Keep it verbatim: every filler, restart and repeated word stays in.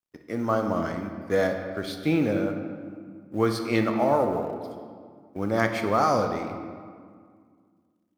in my mind that Christina was in our world, when in actuality,